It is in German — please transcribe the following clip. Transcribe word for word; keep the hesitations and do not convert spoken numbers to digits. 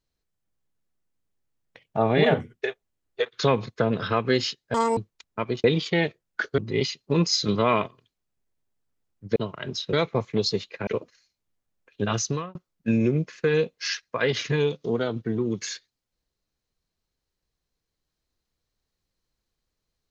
Aber ja, Cool. tip, tipptopp. Dann habe ich, ähm, habe ich welche König? Und zwar noch eins: Körperflüssigkeit, Plasma, Lymphe, Speichel oder Blut.